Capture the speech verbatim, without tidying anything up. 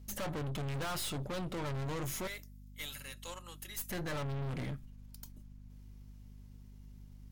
esta oportunidad su cuento ganador fue El retorno triste de la memoria.